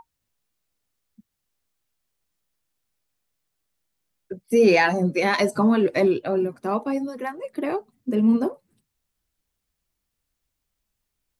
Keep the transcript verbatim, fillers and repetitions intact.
Sí, Argentina es como el, el- el octavo país más grande, creo, del mundo.